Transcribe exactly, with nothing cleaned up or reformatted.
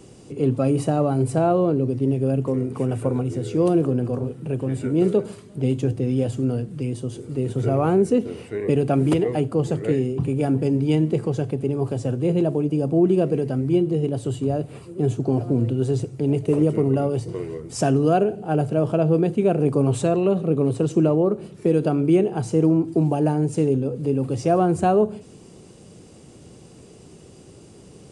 El país ha avanzado en lo que tiene que ver con, con la formalización y con el reconocimiento. De hecho, este día es uno de esos, de esos avances, pero también hay cosas que, que quedan pendientes, cosas que tenemos que hacer desde la política pública, pero también desde la sociedad en su conjunto. Entonces, en este día, por un lado, es saludar a las trabajadoras domésticas, reconocerlas, reconocer su labor, pero también hacer un, un balance de lo, de lo que se ha avanzado